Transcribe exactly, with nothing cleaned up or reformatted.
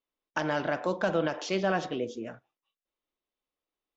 en el racó que dóna accés a l'església.